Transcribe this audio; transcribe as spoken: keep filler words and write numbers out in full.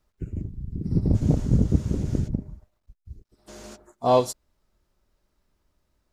اه بس-